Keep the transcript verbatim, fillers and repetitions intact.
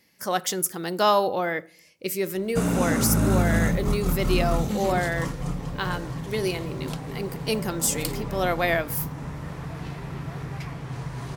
collections come and go, or if you have a new course or a new video or um, really any new in- income stream, people are aware of